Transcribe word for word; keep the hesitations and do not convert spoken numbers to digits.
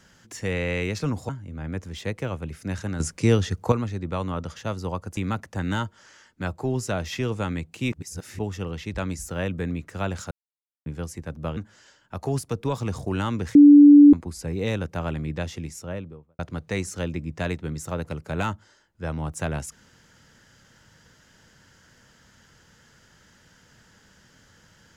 יש לנו חוק עם האמת ושקר, אבל לפני כן נזכיר שכל מה שדיברנו עד עכשיו זו רק טעימה קטנה מהקורס העשיר והמקיף בספר של ראשית עם ישראל בין מקרא לחדש באוניברסיטת בר-אילן. הקורס פתוח לכולם בקמפוס אי-אל, אתר הלמידה של ישראל, בהובלת מטה ישראל דיגיטלית במשרד הכלכלה והמועצה להשכלה.